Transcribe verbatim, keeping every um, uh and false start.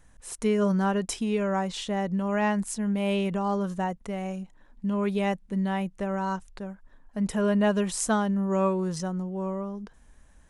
Still not a tear I shed, nor answer made all of that day, nor yet the night thereafter, until another sun rose on the world.